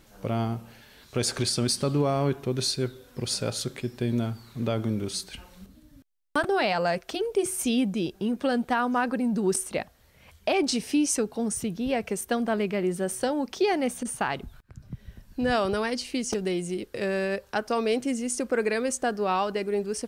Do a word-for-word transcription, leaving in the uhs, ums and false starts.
para a inscrição estadual e todo esse processo que tem na, da agroindústria. Manuela, quem decide implantar uma agroindústria? É difícil conseguir a questão da legalização? O que é necessário? Não, não é difícil, Daisy. Uh, atualmente existe o Programa Estadual de Agroindústria